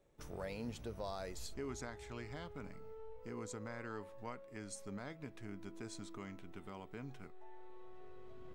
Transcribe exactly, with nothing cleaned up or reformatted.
Range device. It was actually happening. It was a matter of what is the magnitude that this is going to develop into.